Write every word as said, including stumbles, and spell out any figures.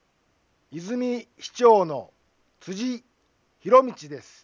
泉市長の辻博道です。